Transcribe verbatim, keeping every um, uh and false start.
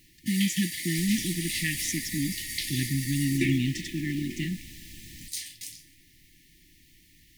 Fans have grown over the past six months, but I've been really leaning into Twitter and LinkedIn.